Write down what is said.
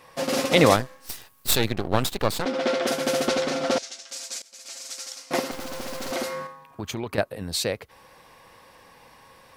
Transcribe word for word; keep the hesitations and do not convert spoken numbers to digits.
Anyway, so you can do one stickosser, which we'll look at in a sec.